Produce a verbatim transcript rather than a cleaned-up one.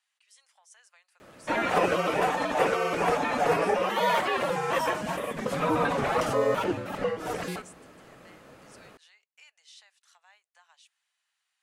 Cuisine française va une fois de plus. Des O N G et des chefs travaillent d'arrache-pied.